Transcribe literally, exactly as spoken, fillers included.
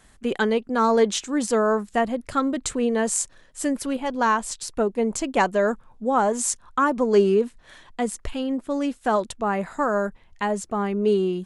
the unacknowledged reserve that had come between us since we had last spoken together was, I believe, as painfully felt by her as by me.